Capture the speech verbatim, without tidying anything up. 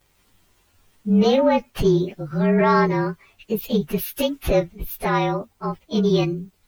Newati Gharana is a distinctive style of Indian